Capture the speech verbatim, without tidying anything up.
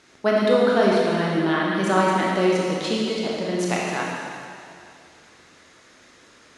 When the door closed behind the man, his eyes met those of the Chief Detective Inspector.